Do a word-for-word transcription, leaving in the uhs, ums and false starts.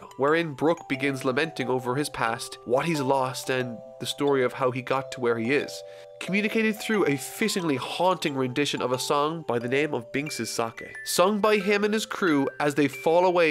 wherein Brook begins lamenting over his past, what he's lost, and the story of how he got to where he is, communicated through a fittingly haunting rendition of a song by the name of Binks' Sake, sung by him and his crew as they fall away